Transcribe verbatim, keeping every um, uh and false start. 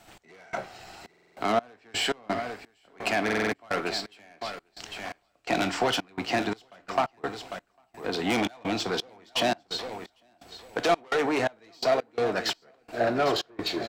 Yeah. All right, if you're sure. All right, if you're sure. We can't be part of this chance. And unfortunately, we can't do this by clockwork. There's a human element, so there's always chance. But don't worry, we have the solid gold expert. Uh, no, Screeches.